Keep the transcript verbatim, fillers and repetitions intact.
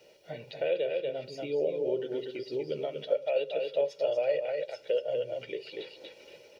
Ein Teil der Finanzierung wurde durch die sogenannte Alte Försterei-Attacke ermöglicht.